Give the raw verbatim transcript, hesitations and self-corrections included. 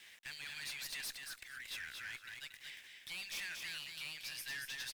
and we always use disc as erasers, right? Like, games shouldn't be games as there to just